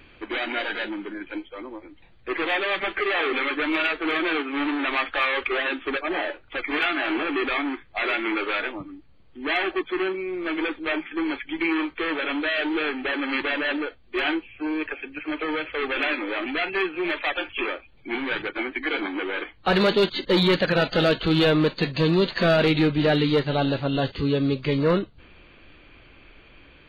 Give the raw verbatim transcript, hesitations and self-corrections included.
ድራማ ያደርጋልን ብለን ሰምተው ነው ማለት ነው የተባለው መፈክር ያው ለመጀመሪያ ስለሆነ ህዝቡንም ለማስተዋወቅ ያህል ስለሆነ ተክቢራን ያለው ሌላውን አላልን ለዛሬ ማለት ነው ያው ቁጥሩን መግለጽ ባልችልም መስጊዱ ሞልቶ በረንዳ ያለ እንዳለ ሜዳ ላይ ያለ ቢያንስ ከስድስት መቶ ሰው በላይ ነው ያው እንዳለ እዚሁ መሳተፍ ይችላል ምን ያጋጠመ ችግር አለ ለዛሬ አድማጮች እየተከታተላችሁ የምትገኙት ከሬዲዮ ቢላል እየተላለፈላችሁ የሚገኘውን